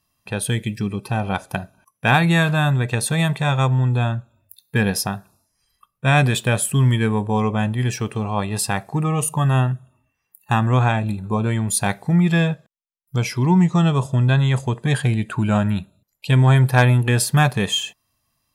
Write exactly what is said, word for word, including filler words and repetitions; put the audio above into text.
کسایی که جلوتر رفتن برگردن و کسایی هم که عقب موندن برسن. بعدش دستور میده با بار و بندیل شترها یه سکو درست کنن. همراه علی بالای اون سکو میره و شروع میکنه به خوندن یه خطبه خیلی طولانی که مهمترین قسمتش